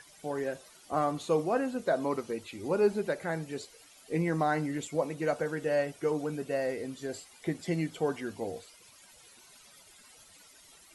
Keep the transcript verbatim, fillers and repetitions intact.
for you. Um, so what is it that motivates you? What is it that kind of just in your mind, you're just wanting to get up every day, go win the day, and just continue towards your goals?